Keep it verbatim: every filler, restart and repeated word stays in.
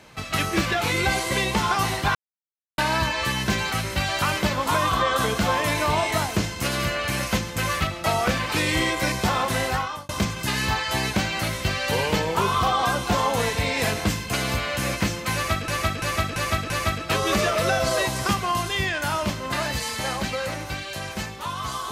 If you just let me come back, I'm gonna make everything alright. Oh, it's easy coming out. Oh, it's hard going in. If you just let me come on in out of the rain now, baby.